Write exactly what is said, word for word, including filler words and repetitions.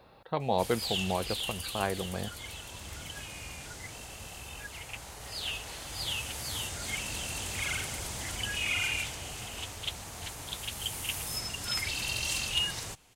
ถ้าหมอเป็นผมหมอจะผ่อนคลายลงไหม